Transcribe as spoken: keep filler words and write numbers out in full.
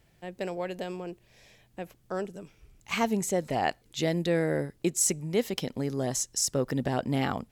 I've been awarded them when I've earned them. Having said that, gender, it's significantly less spoken about now.